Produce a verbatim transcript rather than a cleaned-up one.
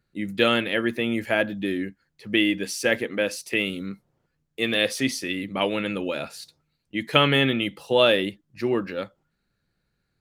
You've done everything you've had to do to be the second best team in the S E C by winning the West. You come in and you play Georgia,